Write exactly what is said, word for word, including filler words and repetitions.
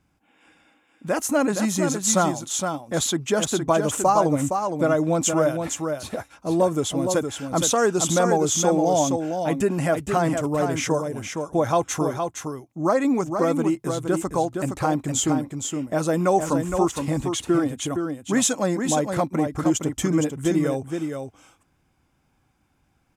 That's not as That's easy, not as, as, it easy as it sounds, as suggested, as suggested by, the following, by the following that I once that read. I, once read. I love this one. I love said, this one. I'm sorry this I'm memo, sorry this is, so memo is so long. I didn't have I didn't time have to write time a short write one. A short Boy, how true. Boy, how true. Writing with Writing brevity, with brevity is, difficult is difficult and time-consuming, and time-consuming. As I know as from I know first-hand first experience. You know, recently, recently, my company my produced company a two-minute video